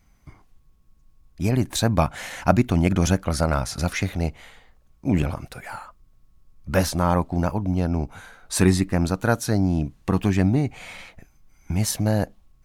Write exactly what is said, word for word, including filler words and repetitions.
Je-li třeba, aby to někdo řekl za nás, za všechny, udělám to já. Bez nároku na odměnu, s rizikem zatracení, protože my, my jsme